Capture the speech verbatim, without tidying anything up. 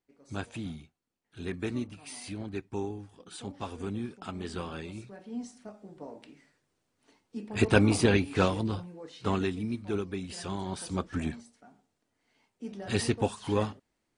Ma fille, les bénédictions des pauvres sont parvenues à mes oreilles, et ta miséricorde, dans les limites de l'obéissance, m'a plu. Et c'est pourquoi